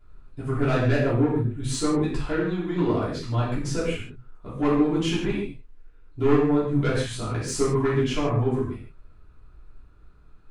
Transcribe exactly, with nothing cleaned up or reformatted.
Never had I met a woman who so entirely realized my conception of what a woman should be, nor one who exercised so great a charm over me.